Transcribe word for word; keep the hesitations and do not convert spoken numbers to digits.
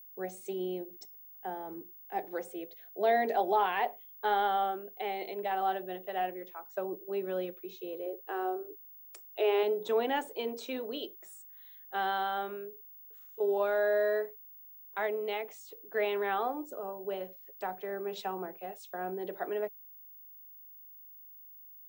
received, um, I've received, learned a lot, um, and, and got a lot of benefit out of your talk. So we really appreciate it. Um, and join us in two weeks um, for our next Grand Rounds with Doctor Michelle Marquez from the Department of